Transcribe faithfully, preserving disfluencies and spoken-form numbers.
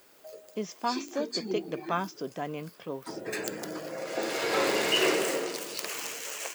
It's faster to take the bus to Dunearn Close.